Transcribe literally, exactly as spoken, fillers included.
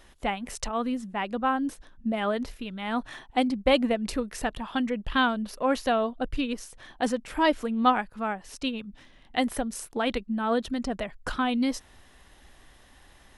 thanks to all these vagabonds, male and female, and beg them to accept a hundred pounds or so apiece as a trifling mark of our esteem, and some slight acknowledgment of their kindness.